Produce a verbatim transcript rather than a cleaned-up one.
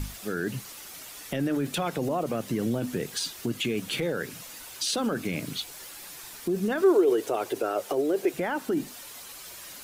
And then we've talked a lot about the Olympics with Jade Carey, Summer Games. We've never really talked about Olympic athlete